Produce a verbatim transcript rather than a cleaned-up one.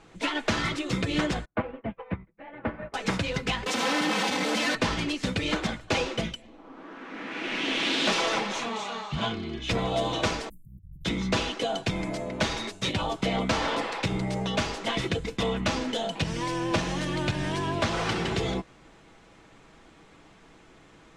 Gotta find you a real love, baby. Better hurry while you still got time. Everybody needs a real love, baby. Unsure to speak up. It all fell down. Now you're looking for a new love.